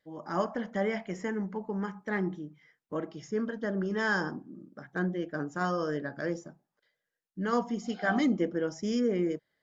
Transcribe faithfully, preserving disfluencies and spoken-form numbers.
o a otras tareas que sean un poco más tranqui, porque siempre termina bastante cansado de la cabeza. No físicamente, pero sí de